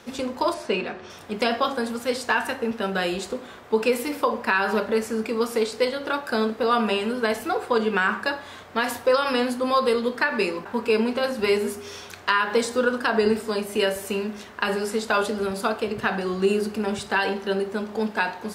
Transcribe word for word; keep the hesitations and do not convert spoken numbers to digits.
sentindo coceira. Então é importante você estar se atentando a isto, porque se for o caso, é preciso que você esteja trocando pelo menos, né, se não for de marca, mas pelo menos do modelo do cabelo, porque muitas vezes a textura do cabelo influencia sim. Às vezes você está utilizando só aquele cabelo liso que não está entrando em tanto contato com